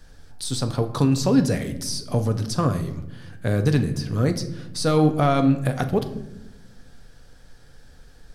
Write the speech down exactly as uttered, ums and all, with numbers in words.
to somehow consolidate over the time, uh, didn't it, right? So um, at what